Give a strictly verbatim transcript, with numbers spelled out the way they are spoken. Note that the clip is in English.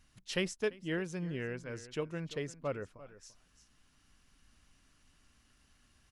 Chased it years and years as children chase butterflies.